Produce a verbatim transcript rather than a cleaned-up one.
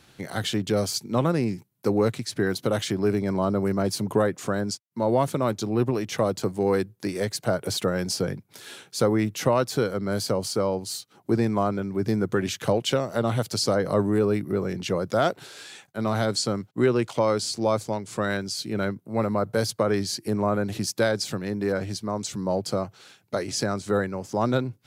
Actually just not only the work experience, but actually living in London, we made some great friends. My wife and I deliberately tried to avoid the expat Australian scene. So we tried to immerse ourselves within London, within the British culture. And I have to say, I really, really enjoyed that. And I have some really close, lifelong friends. You know, one of my best buddies in London, his dad's from India, his mum's from Malta, but he sounds very North London.